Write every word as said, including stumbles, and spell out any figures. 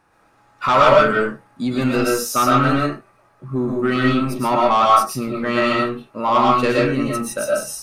However, even the Sunamint who bring smallpox can grant longevity and success.